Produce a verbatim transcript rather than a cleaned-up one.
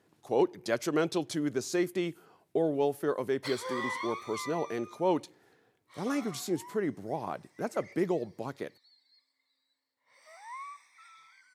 quote, detrimental to the safety or welfare of A P S students or personnel, end quote. That language seems pretty broad. That's a big old bucket.